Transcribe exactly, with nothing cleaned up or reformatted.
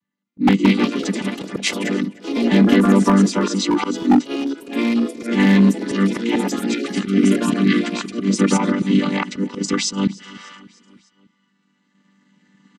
making it easy to connect with their children. And my real bond source is your husband. And then there's the husband who can lose their son, who can lose their daughter, and the young actor who plays their son.